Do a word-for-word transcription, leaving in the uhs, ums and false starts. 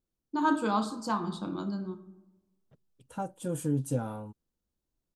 那它主要是讲什么的呢？它就是讲。